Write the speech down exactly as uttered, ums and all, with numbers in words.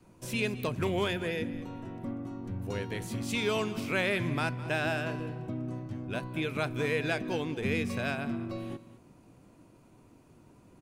ciento nueve fue decisión rematar las tierras de la Condesa.